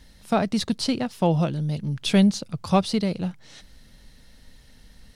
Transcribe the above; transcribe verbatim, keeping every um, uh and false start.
for at diskutere forholdet mellem trends og kropsidealer,